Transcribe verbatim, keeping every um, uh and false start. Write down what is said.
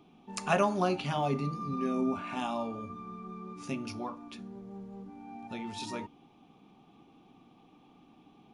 I don't like how I didn't know how things worked. Like, it was just like,